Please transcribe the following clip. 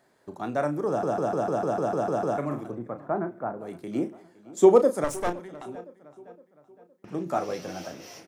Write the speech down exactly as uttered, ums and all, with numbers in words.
दुकानदारांविरोधात आक्रमण विरोधी पथकानं कारवाई केली आहे. सोबतच रस्त्यावरील कारवाई करण्यात आली.